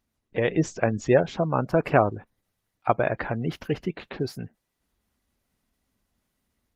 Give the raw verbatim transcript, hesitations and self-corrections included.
Er ist ein sehr charmanter Kerl, aber er kann nicht richtig küssen.